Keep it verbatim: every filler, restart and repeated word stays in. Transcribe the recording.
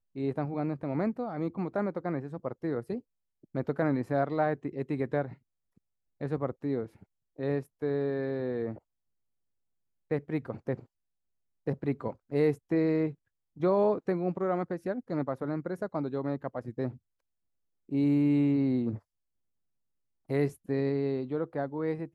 y están jugando en este momento, a mí como tal me toca analizar esos partidos, ¿sí? Me toca analizarla, eti- etiquetar esos partidos. Este, te explico, te, te explico. Este, yo tengo un programa especial que me pasó la empresa cuando yo me capacité. Y este, yo lo que hago es